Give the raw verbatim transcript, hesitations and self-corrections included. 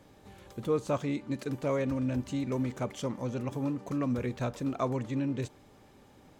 بتوسخي نتنتاوين وننتي لومي كابت سمعو زلخمون كلهم مريتاتن أبورجينن